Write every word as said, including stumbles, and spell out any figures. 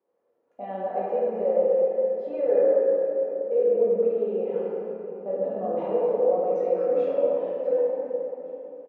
And I think that here it would be, at minimum, helpful, one might say crucial, to